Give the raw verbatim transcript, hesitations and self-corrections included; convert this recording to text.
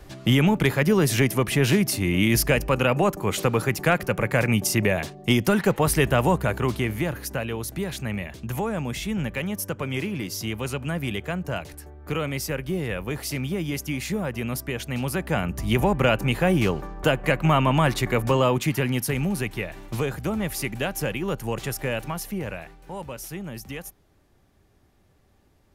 Ему приходилось жить в общежитии и искать подработку, чтобы хоть как-то прокормить себя. И только после того, как «Руки вверх» стали успешными, двое мужчин наконец-то помирились и возобновили контакт. Кроме Сергея, в их семье есть еще один успешный музыкант, его брат Михаил. Так как мама мальчиков была учительницей музыки, в их доме всегда царила творческая атмосфера. Оба сына с детства